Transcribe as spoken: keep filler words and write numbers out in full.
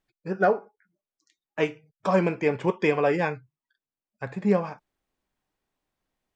แล้วไอ้ก้อยมันเตรียมชุดเตรียมอะไรยังอาทิตย์เดียวอะ